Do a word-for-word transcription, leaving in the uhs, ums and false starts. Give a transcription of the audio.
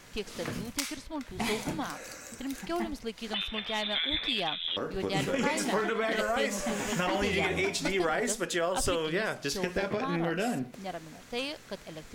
tiek stambių, tiek ir smulkių saugumą. Trims kiaulėms laikytams smulkiajame ūkyje, Juodelių kaime, Elektrėnų savivaldybėje. Neramina tai, kad